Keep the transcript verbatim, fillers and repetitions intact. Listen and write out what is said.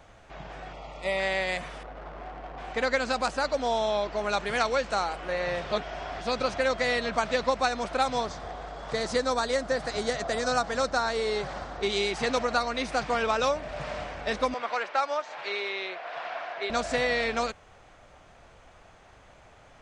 Eh, creo que nos ha pasado como, como en la primera vuelta. Eh, nosotros creo que en el partido de Copa demostramos que siendo valientes y teniendo la pelota y, y siendo protagonistas con el balón es como mejor estamos y, y no sé... No...